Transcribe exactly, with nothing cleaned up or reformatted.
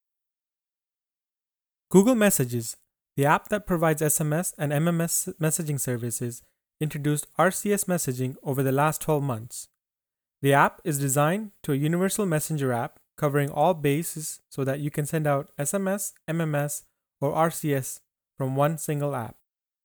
Google Messages, the app that provides S M S and M M S messaging services, introduced R C S messaging over the last twelve months. The app is designed to a universal messenger app covering all bases so that you can send out S M S, M M S, or R C S from one single app.